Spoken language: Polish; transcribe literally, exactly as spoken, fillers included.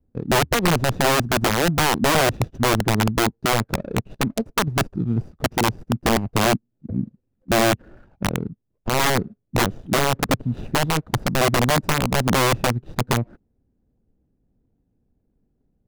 Ja powiem, że się nie zgadzamy, bo ja się z tym nie zgadzam, bo to jak jakiś tam ekspert wyskoczył z tym tematem, to wiesz, ja jako taki świeżak, osoba ogarniająca, od razu daje się jakaś taka